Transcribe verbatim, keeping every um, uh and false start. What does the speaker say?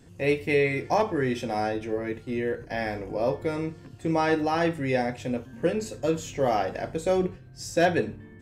aka Operation iDroid here, and welcome to my live reaction of Prince of Stride, episode seven.